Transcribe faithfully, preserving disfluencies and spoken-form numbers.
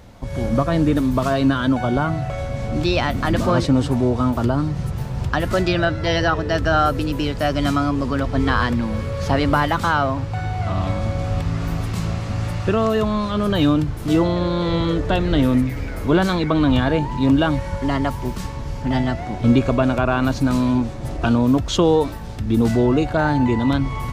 Baka hindi na, baka inaano ka lang. Hindi, ano baka po. Baka sinusubukan ka lang. Ano po, hindi naman talaga ako talaga binibiro talaga ng mga magulo ko na ano. Sabi, bahala ka, oh. Uh, pero yung ano na yun, yung time na yun, wala nang ibang nangyari, yun lang. Wala na po, wala na po. Hindi ka ba nakaranas ng panunukso, binubuli ka, hindi naman?